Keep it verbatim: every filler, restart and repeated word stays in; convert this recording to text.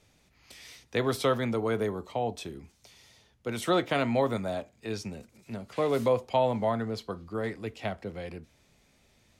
They were serving the way they were called to. But it's really kind of more than that, isn't it? You know, clearly both Paul and Barnabas were greatly captivated